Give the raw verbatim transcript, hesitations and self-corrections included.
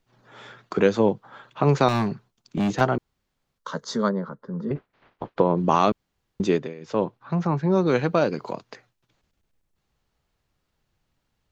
그래서 항상 이 사람이 가치관이 같은지 어떤 마음인지에 대해서 항상 생각을 해봐야 될 것 같아.